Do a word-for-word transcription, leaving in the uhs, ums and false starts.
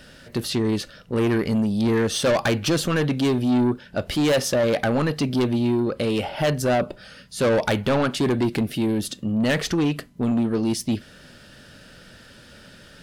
series later in the year. So I just wanted to give you a P S A. I wanted to give you a heads up, so I don't want you to be confused. Next week when we release the